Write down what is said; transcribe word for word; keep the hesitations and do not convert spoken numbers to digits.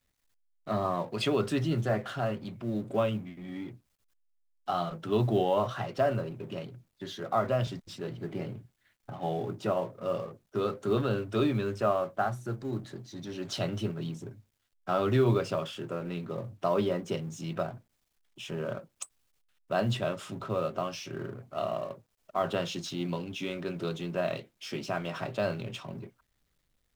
呃，我其实我最近在看一部关于啊、德国海战的一个电影，就是二战时期的一个电影，然后叫呃德德文德语名字叫《Das Boot》，其实就是潜艇的意思。然后有六个小时的那个导演剪辑版，是完全复刻了当时呃二战时期盟军跟德军在水下面海战的那个场景。